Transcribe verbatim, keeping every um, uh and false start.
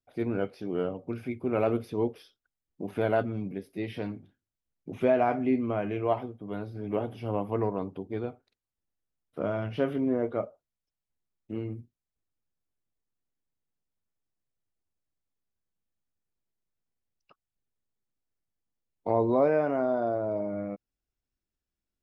كتير من الأكس، كل في كل ألعاب إكس بوكس، وفي ألعاب من بلاي ستيشن، وفي ألعاب ليه ما ليه لوحده بتبقى نازلة لوحده شبه فالورانت وكده. فأنا شايف إن ك... مم. والله أنا